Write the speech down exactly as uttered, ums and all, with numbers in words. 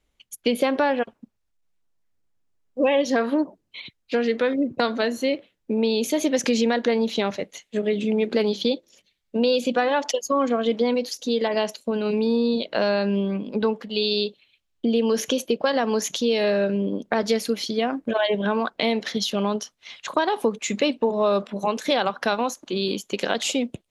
C'était sympa, genre. Ouais, j'avoue. Genre, j'ai pas vu le temps passer. Mais ça, c'est parce que j'ai mal planifié, en fait. J'aurais dû mieux planifier. Mais c'est pas grave, de toute façon, genre, j'ai bien aimé tout ce qui est la gastronomie. Euh, donc, les, les mosquées, c'était quoi la mosquée euh, Hagia Sophia? Genre, elle est vraiment impressionnante. Je crois là, faut que tu payes pour, euh, pour rentrer, alors qu'avant, c'était, c'était gratuit.